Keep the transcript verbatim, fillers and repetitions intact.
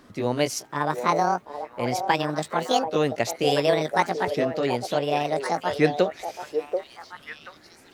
último mes ha bajado en España un dos por ciento, en Castilla y León el cuatro por ciento y en Soria el ocho por ciento.